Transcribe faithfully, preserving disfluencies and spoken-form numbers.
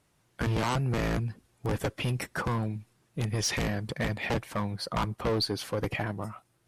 A young man with a pink comb in his hand and headphones on poses for the camera.